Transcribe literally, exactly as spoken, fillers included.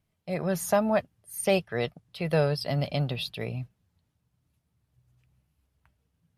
It was somewhat sacred to those in the industry.